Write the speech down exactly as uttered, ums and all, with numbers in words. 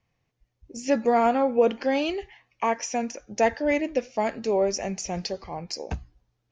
Zebrano woodgrain accents decorated the front doors and center console.